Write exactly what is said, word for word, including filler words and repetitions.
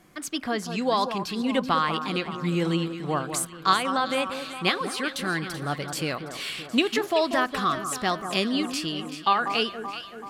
That's because you all continue to buy, and it really works. I love it. Now it's your turn to love it too. Nutrafol dot com, spelled N U T R A